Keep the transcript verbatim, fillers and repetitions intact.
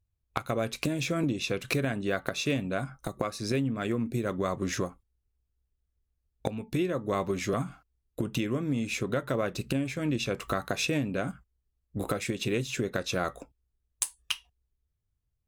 Akabati k'enshonda ishatu k'erangi ya kashenda kakwasize enyuma y'omupiira gwa bujwa. Omupiira gwa bujwa gutiirwe omu maisho g'akabati k'enshonda ishatu ka kashenda gukashwekire ekicweka kyako.